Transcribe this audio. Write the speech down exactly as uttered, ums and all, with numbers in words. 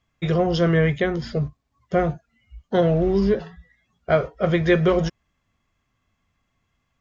Les granges américaines sont peintes en rouge avec des bordures.